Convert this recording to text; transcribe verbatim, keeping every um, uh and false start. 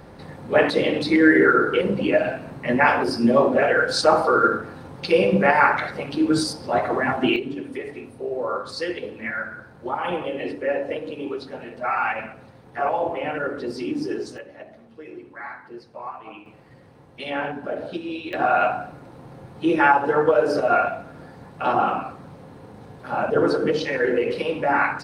went to interior India, and that was no better. Suffered, came back, I think he was like around the age of fifty-four, sitting there, lying in his bed, thinking he was going to die, had all manner of diseases that had completely racked his body. And, but he, uh, he had, there was a, um, uh, there was a missionary that came back